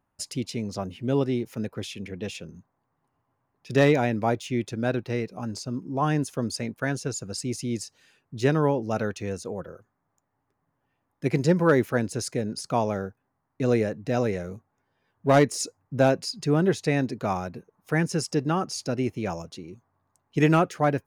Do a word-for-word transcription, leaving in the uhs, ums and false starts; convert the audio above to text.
teachings on humility from the Christian tradition. Today, I invite you to meditate on some lines from Saint Francis of Assisi's general letter to his order. The contemporary Franciscan scholar Ilia Delio writes that to understand God, Francis did not study theology. He did not try to